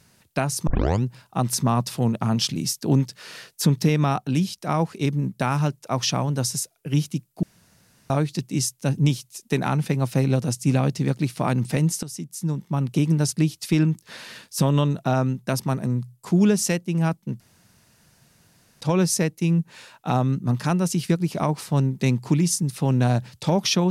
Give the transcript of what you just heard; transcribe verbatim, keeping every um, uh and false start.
das man ans Smartphone anschließt. Und zum Thema Licht auch, eben da halt auch schauen, dass es richtig gut leuchtet ist, nicht den Anfängerfehler, dass die Leute wirklich vor einem Fenster sitzen und man gegen das Licht filmt, sondern ähm, dass man ein cooles Setting hat, ein tolles Setting. Ähm, man kann das sich wirklich auch von den Kulissen von äh, Talkshows